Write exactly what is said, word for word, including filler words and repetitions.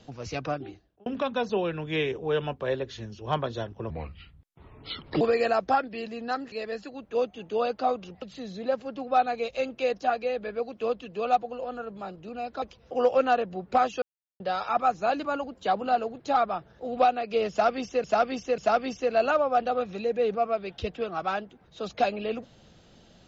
uva siya phambili. Umkhankaso wenu ke wema by-elections uhamba njani khona manje? Kubekela phambili namhlanje bese ku door to door eCountry sizwile futhi kubana ke enketha ke bebe ku door to door lapho ku honorable Manduna eCountry ku honorable Pasho da abazali balokujabula lokuthaba ukubana ke sabise sabise sabise laba bantu abavele beyibaba bekhethwe ngabantu so sikhangelela